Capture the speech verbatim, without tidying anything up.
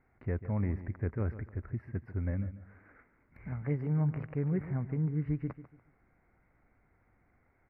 qui attend les spectateurs et spectatrices cette semaine? En résumant quelques mots, c'est un peu une difficulté.